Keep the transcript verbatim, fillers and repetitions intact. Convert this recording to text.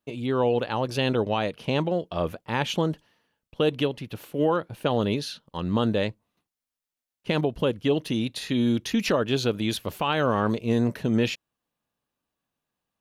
twenty-year-old Alexander Wyatt Campbell of Ashland pled guilty to four felonies on Monday. Campbell pled guilty to two charges of the use of a firearm in commission